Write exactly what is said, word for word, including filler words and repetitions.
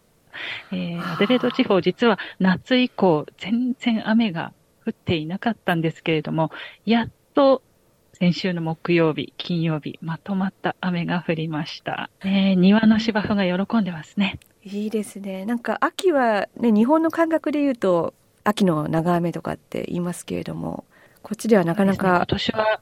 えー、アデレード地方、実は夏以降、全然雨が降っていなかったんですけれども、やっと先週の木曜日、金曜日、まとまった雨が降りました。えー、庭の芝生が喜んでますね。いいですね。なんか秋は、ね、日本の感覚で言うと、秋の長雨とかって言いますけれども、こっちではなかなか。今年は